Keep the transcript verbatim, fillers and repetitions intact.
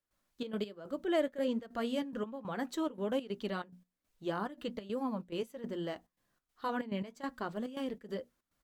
என்னுடைய வகுப்புல இருக்கிற இந்த பையன் ரொம்ப மனச்சோர்வோட இருக்கிறான். யாருக்கிட்டயும் அவன் பேசுறதில்ல. அவனை நினைச்சா கவலையா இருக்குது.